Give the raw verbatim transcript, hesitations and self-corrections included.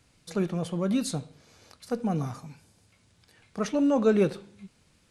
Благословит он освободиться, стать монахом. Прошло много лет